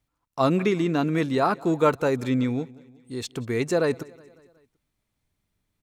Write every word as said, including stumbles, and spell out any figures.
ಅಂಗ್ಡಿಲಿ ನನ್ಮೇಲ್ ಯಾಕ್ ಕೂಗಾಡ್ತಾ ಇದ್ರಿ ನೀವು? ಎಷ್ಟ್ ಬೇಜಾರಾಯ್ತು.